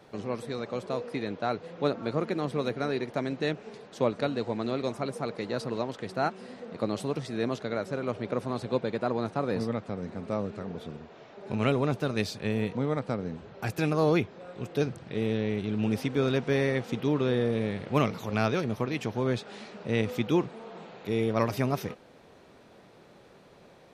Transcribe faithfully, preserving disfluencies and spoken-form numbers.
Consorcio de Costa Occidental. Bueno, mejor que nos lo declara directamente su alcalde, Juan Manuel González, al que ya saludamos, que está con nosotros y tenemos que agradecer en los micrófonos de COPE. ¿Qué tal? Buenas tardes. Muy buenas tardes, encantado de estar con vosotros. Juan Manuel, buenas tardes. Eh, Muy buenas tardes. ¿Ha estrenado hoy usted eh, y el municipio de Lepe Fitur, de, bueno, la jornada de hoy, mejor dicho, jueves eh, Fitur? ¿Qué valoración hace?